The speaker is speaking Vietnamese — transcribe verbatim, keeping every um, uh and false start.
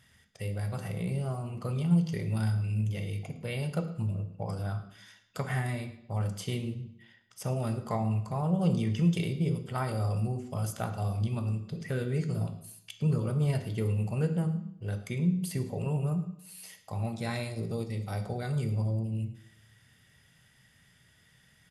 Thì bạn có thể, ơ, cân nhắc cái chuyện mà dạy các bé cấp một hoặc là cấp hai hoặc là Teen. Xong rồi còn có rất là nhiều chứng chỉ, ví dụ Flyer, Mover, Starter, nhưng mà tôi theo tôi biết là kiếm được lắm nha, thị trường con nít đó là kiếm siêu khủng luôn đó. Còn con trai tụi tôi thì phải cố gắng nhiều hơn.